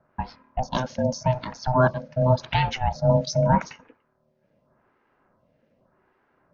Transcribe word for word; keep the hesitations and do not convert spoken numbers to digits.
is often seen as one of the most dangerous moves in wrestling.